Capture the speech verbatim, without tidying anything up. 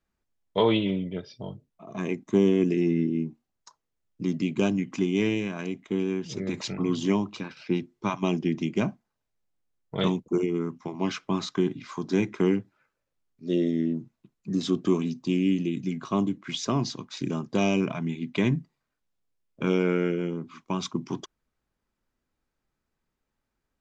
Oh oui, oui, bien sûr. avec euh, les, les dégâts nucléaires, avec euh, cette Mhm. explosion qui a fait pas mal de dégâts. Oui, Donc, euh, pour moi, je pense qu'il faudrait que les, les autorités, les, les grandes puissances occidentales, américaines, euh, je pense que pour